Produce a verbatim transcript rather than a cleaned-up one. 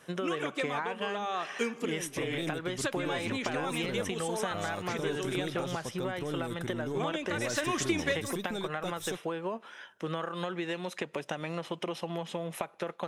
de lo que hagan, este, tal vez pueda ir para bien si no usan armas de destrucción masiva y solamente las muertes se ejecutan con armas de fuego. Pues no, no olvidemos que pues también nosotros somos un factor